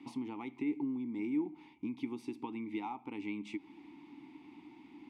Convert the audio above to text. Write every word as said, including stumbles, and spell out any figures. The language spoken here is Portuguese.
próximo já vai ter um e-mail em que vocês podem enviar pra gente